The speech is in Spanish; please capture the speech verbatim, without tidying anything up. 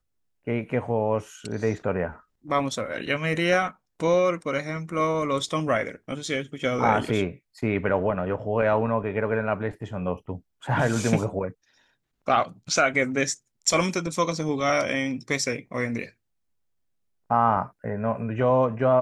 ¿Qué, qué juegos de historia? Vamos a ver, yo me iría por, por ejemplo, los Tomb Raider. No sé si has escuchado de Ah, ellos. sí, sí, pero bueno, yo jugué a uno que creo que era en la PlayStation dos, tú. O sea, el último que jugué. Wow. O sea, que des- solamente te enfocas en jugar en P C hoy en día. Ah, eh, no, yo, yo